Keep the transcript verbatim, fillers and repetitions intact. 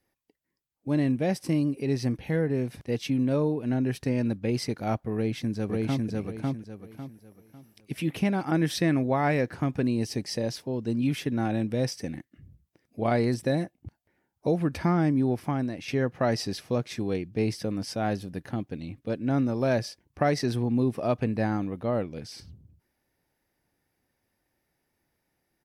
When investing, it is imperative that you know and understand the basic operations of a company. If you cannot understand why a company is successful, then you should not invest in it. Why is that? Over time, you will find that share prices fluctuate based on the size of the company, but nonetheless, prices will move up and down regardless.